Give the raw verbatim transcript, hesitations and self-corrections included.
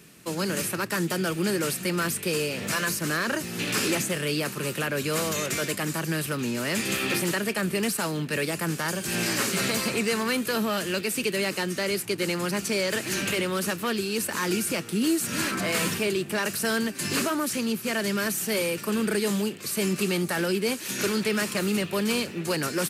Bueno, le estaba cantando alguno de los temas que van a sonar y ella se reía porque, claro, yo lo de cantar no es lo mío, ¿eh? Presentarte canciones aún, pero ya cantar. Y de momento lo que sí que te voy a cantar es que tenemos a Cher, tenemos a Police, Alicia Keys, eh, Kelly Clarkson, y vamos a iniciar además eh, con un rollo muy sentimentaloide, con un tema que a mí me pone, bueno, los